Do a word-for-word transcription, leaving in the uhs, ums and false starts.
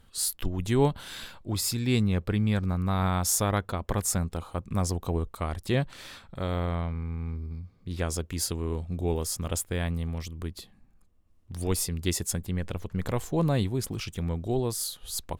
студио, усиление примерно на сорок процентов на звуковой карте. Я записываю голос на расстоянии, может быть, восемь-десять сантиметров от микрофона, и вы слышите мой голос спокойно.